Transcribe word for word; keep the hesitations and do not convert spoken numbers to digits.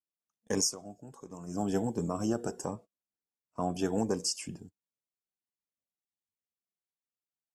Elle se rencontre dans les environs de Mariapata, à environ d'altitude.